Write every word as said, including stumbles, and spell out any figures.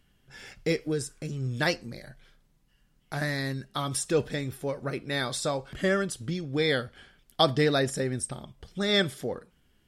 It was a nightmare. And I'm still paying for it right now. So parents, beware of daylight savings time. Plan for it.